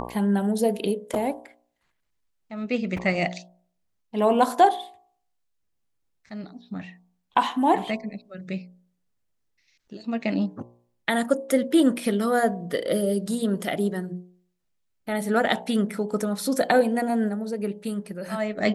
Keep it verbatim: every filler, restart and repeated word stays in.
كان نموذج ايه بتاعك؟ كان به بيتهيألي. اللي هو الاخضر. كان أحمر. احمر. ده كان أحمر به. الأحمر كان إيه؟ انا كنت البينك اللي هو د- آه، جيم تقريبا. كانت الورقة بينك وكنت مبسوطة قوي ان انا النموذج البينك اه ده. يبقى